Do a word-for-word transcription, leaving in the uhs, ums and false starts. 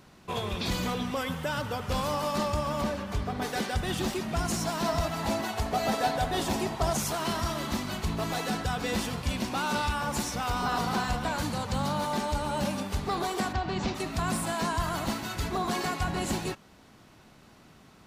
Mamãe dá dodói, papai dá, dá beijo que passa, papai dá, dá beijo que passa, papai dá, dá beijo que passa. Papai dá dodói, mamãe dá, dá beijo que passa, mamãe dá, dá beijo que passa.